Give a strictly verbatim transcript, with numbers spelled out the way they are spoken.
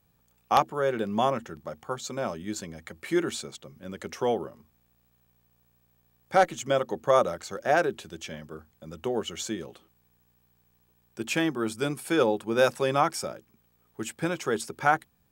operated and monitored by personnel using a computer system in the control room. Packaged medical products are added to the chamber and the doors are sealed. The chamber is then filled with ethylene oxide, which penetrates the pack